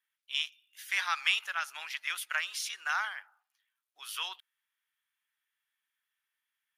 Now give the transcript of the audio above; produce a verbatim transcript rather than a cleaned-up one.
e ferramenta nas mãos de Deus para ensinar os outros